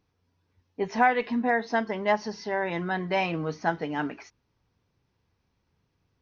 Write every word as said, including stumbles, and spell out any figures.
It's hard to compare something necessary and mundane with something unexpected.